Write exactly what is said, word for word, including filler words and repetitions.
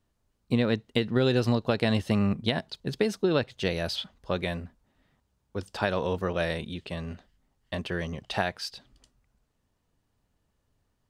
You know, it, it really doesn't look like anything yet. It's basically like a J S plugin. With title overlay, you can enter in your text.